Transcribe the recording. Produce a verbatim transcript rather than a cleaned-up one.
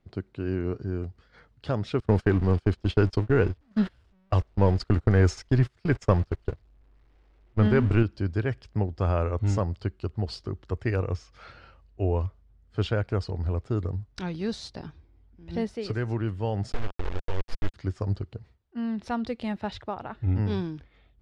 tycker ju, är, kanske från filmen Fifty Shades of Grey, mm. att man skulle kunna ge skriftligt samtycke. Men mm. det bryter ju direkt mot det här att mm. samtycket måste uppdateras och försäkras om hela tiden. Ja, just det. Mm. Precis. Så det vore ju vansinnigt att ha skriftligt samtycke. Mm, samtycke är en färskvara. Mm. Mm.